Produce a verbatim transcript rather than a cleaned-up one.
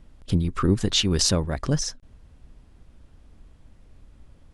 Can you prove that she was so reckless?